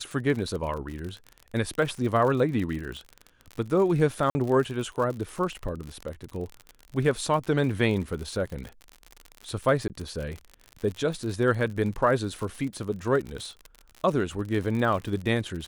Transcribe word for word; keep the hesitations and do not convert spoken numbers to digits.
forgiveness of our readers, and especially of our lady readers. But though we have found words to describe the first part of the spectacle, we have sought them in vain for the second. Suffice it to say, that just as there had been prizes for feats of adroitness, others were given now to the dancers